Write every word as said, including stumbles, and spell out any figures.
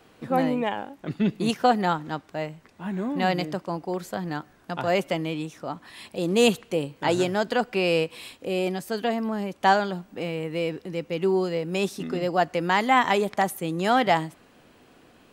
Hijos ni nada. Hijos no, no puede. Ah, no. No, en estos concursos no. No ah. podés tener hijos. En este, Ajá. hay en otros que eh, nosotros hemos estado en los eh, de, de Perú, de México mm. y de Guatemala, hay hasta señoras